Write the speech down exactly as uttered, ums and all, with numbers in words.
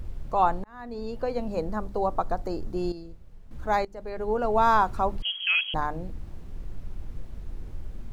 ก่อนหน้านี้ก็ยังเห็นทำตัวปกติดีใครจะไปรู้ละว่าเขานั้น